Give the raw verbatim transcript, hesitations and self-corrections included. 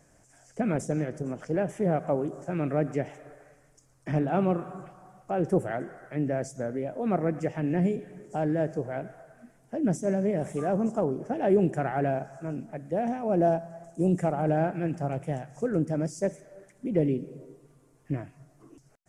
كما سمعتم الخلاف فيها قوي، فمن رجح الأمر قال تفعل عند أسبابها، ومن رجح النهي قال لا تفعل. فالمسألة فيها خلاف قوي، فلا ينكر على من أداها ولا ينكر على من تركها، كل تمسك بدليل. نعم.